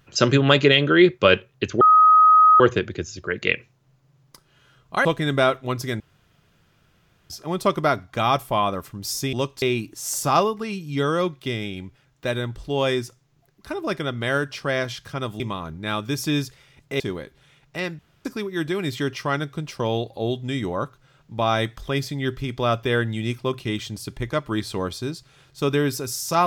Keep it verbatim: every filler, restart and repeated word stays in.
Some people might get angry, but it's worth it because it's a great game. All right, talking about, once again, I want to talk about Godfather from C. Looked a solidly Euro game that employs kind of like an Ameritrash kind of lemon. Now, this is a to it. And basically what you're doing is you're trying to control old New York by placing your people out there in unique locations to pick up resources. So there's a solid